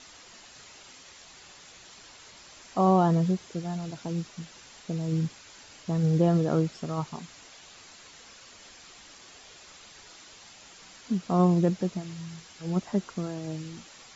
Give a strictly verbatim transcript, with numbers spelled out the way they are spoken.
اه انا شفته ده، انا دخلت في العيد، كان جامد اوي بصراحة. اه بجد كان مضحك و